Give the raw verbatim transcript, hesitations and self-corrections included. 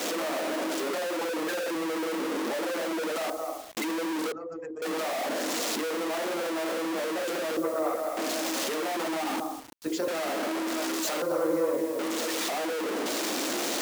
ಶಿಕ್ಷಕ